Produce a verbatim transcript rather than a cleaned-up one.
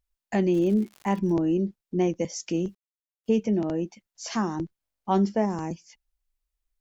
Yn un er mwyn neu ddysgu, hyd yn oed tan, ond fe aeth.